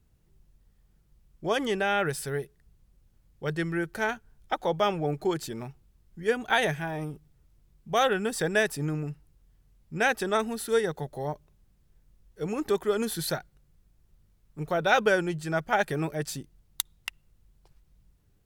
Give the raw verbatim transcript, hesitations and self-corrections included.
Wɔn nyinaa resere. Wɔde mmirika akɔbam wɔn kookyi no. Wiem ayɛ hann. Bɔɔlo no hyɛ net no mu. Net no ahosuo yɛ kɔkɔɔ. Emu ntokuro no susua. Nkwadaa baanu gyina paake no akyi.